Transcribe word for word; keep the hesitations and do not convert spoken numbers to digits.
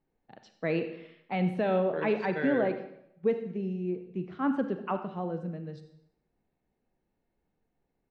that, right? And so I, I feel like with the the concept of alcoholism in this